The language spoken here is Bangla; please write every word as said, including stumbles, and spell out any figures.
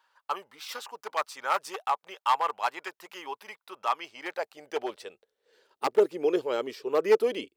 আমি বিশ্বাস করতে পারছি না যে আপনি আমার বাজেটের থেকে এই অতিরিক্ত দামি হীরেটা কিনতে বলছেন। আপনার কি মনে হয় আমি সোনা দিয়ে তৈরি?